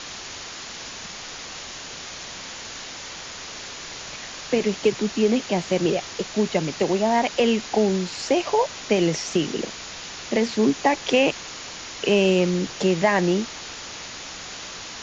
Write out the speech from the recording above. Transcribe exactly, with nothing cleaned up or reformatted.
Pero es que tú tienes que hacer, mira, escúchame, te voy a dar el consejo del siglo. Resulta que, eh, que Dani